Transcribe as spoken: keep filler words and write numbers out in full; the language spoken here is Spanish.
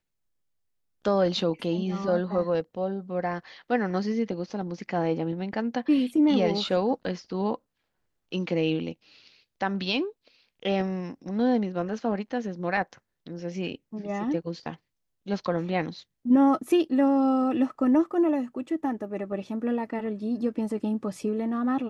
todo el show que Se hizo, el juego nota. de pólvora. Bueno, no sé si te gusta la música de ella, a mí me encanta. Sí, sí me Y el show gusta. estuvo increíble. También, em, una de mis bandas favoritas es Morat. No sé si, si ¿Ya? te gusta. Los colombianos. No, sí, lo- los conozco, no los escucho tanto, pero por ejemplo la Karol G, yo pienso que es imposible no amarla.